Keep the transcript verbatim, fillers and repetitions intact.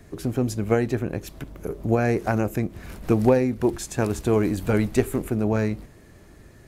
books and films in a very different exp way, and I think the way books tell a story is very different from the way